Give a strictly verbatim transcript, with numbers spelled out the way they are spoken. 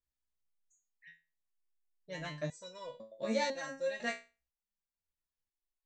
いや、なんかその、親がどれだけ